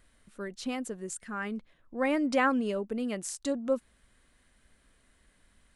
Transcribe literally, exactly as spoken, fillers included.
for a chance of this kind, ran down the opening and stood before